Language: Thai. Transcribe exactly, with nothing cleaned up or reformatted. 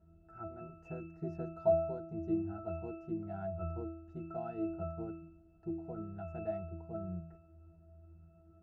ครับงั้นเชิญคือเชิญขอโทษจริงๆครับขอโทษทีมงานขอโทษพี่ก้อยขอโทษทุกคนนักแสดงทุกคน